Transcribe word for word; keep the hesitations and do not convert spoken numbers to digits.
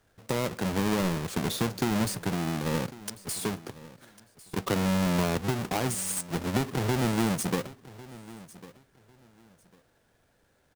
كان هو في الاسرتي وماسك السلطه، وكان عايز بيكره رومان رينز بقى.